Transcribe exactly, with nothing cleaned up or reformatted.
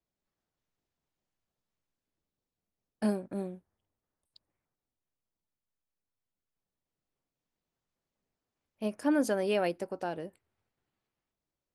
うんうん。え、彼女の家は行ったことある？